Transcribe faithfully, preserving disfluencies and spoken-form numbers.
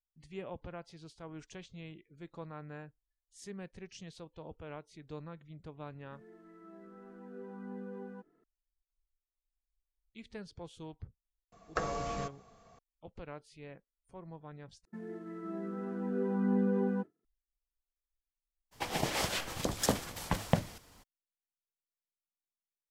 dwie operacje zostały już wcześniej wykonane. Symetrycznie są to operacje do nagwintowania. I w ten sposób udało się operację formowania wstępu.